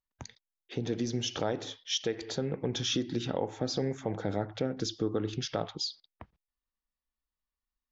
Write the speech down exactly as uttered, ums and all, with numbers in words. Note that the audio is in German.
Hinter diesem Streit steckten unterschiedliche Auffassungen vom Charakter des bürgerlichen Staates.